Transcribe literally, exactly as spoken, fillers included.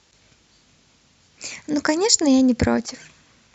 ну конечно я не против